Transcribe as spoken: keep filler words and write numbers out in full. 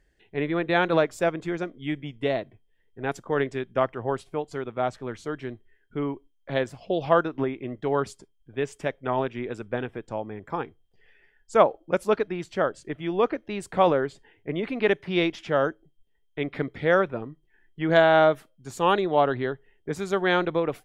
And if you went down to like seven two or something, you'd be dead. And that's according to Doctor Horst Filzer, the vascular surgeon, who has wholeheartedly endorsed this technology as a benefit to all mankind. So let's look at these charts. If you look at these colors, and you can get a pH chart and compare them, you have Dasani water here. This is around about a